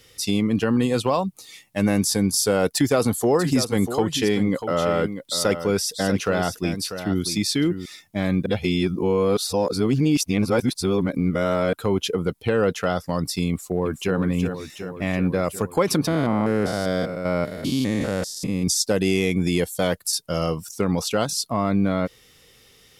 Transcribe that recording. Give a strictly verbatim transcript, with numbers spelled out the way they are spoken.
team in Germany as well. And then since uh, two thousand four, he's been coaching, he's been coaching uh, cyclists uh, and triathletes and through Sisu. And he was the coach of the para triathlon team for Germany. And uh, for quite some time, uh, in studying the effects of thermal stress on uh,